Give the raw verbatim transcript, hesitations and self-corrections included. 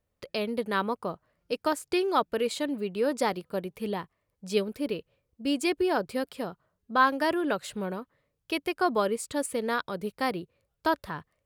and ନାମକ ଏକ sting operation video ଜାରି କରିଥିଲା, ଯେଉଁଥିରେ ବିଜେପି ଅଧ୍ୟକ୍ଷ ବାଙ୍ଗାରୁ ଲକ୍ଷ୍ମଣ, କେତେକ ବରିଷ୍ଠ ସେନା ଅଧିକାରୀ ତଥା